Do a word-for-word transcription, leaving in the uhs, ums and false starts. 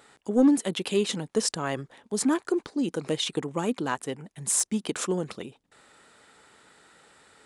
A woman's education at this time was not complete unless she could write Latin and speak it fluently.